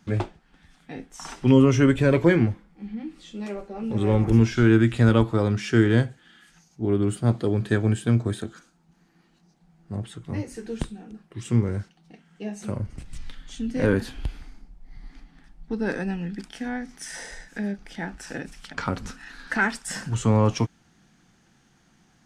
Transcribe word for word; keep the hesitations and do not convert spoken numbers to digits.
Ne? Evet. Bunu o zaman şöyle bir kenara koyayım mı? Hı hı. Şunlara bakalım. O zaman bunu şöyle bir kenara koyalım. Şöyle. Burada dursun. Hatta bunu telefonun üstüne mi koysak? Ne yapsak lan? Neyse dursun orada. Dursun böyle. Yazın. Tamam. Şimdi evet. Bu da önemli bir kart. Ee, kağıt. Evet. Kağıt. Kart. Kart. Bu sonralar çok